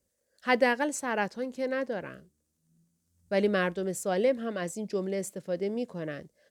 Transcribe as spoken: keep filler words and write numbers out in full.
حداقل سرطان که ندارم. ولی مردم سالم هم از این جمله استفاده می کنند